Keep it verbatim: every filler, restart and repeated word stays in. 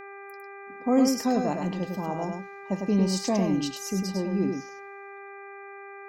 Porizkova and her father have been estranged since her youth.